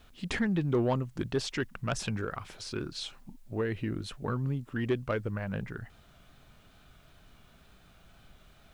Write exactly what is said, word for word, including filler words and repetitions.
He turned into one of the district messenger offices, where he was warmly greeted by the manager.